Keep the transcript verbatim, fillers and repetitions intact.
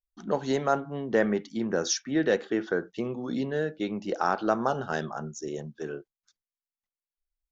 noch jemanden, der mit ihm das Spiel der Krefeld Pinguine gegen die Adler Mannheim ansehen will.